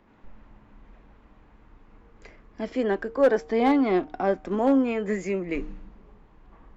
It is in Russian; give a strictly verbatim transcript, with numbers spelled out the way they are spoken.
афина какое расстояние от молнии до земли